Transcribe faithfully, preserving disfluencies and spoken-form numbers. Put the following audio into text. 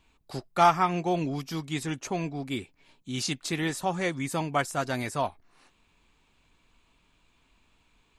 국가항공우주기술총국이 이십칠일 서해 위성발사장에서